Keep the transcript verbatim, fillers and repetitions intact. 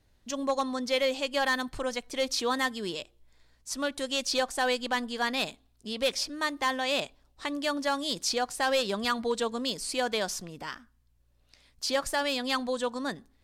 중보건 문제를 해결하는 프로젝트를 지원하기 위해 스물두 개 지역사회 기반 기관에 이백십만 달러의 환경정의 지역사회 영양보조금이 수여되었습니다. 지역사회 영양보조금은